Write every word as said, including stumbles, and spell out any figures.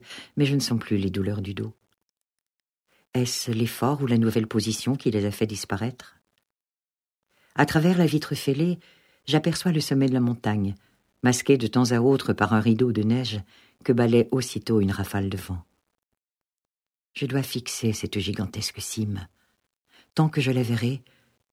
Mais je ne sens plus les douleurs du dos. Est-ce l'effort ou la nouvelle position qui les a fait disparaître? À travers la vitre fêlée, j'aperçois le sommet de la montagne, masqué de temps à autre par un rideau de neige que balaie aussitôt une rafale de vent. Je dois fixer cette gigantesque cime. Tant que je la verrai,